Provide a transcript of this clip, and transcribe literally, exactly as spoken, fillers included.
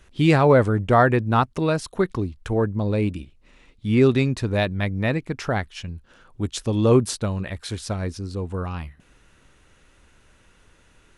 He, however, darted not the less quickly toward Milady, yielding to that magnetic attraction which the lodestone exercises over iron.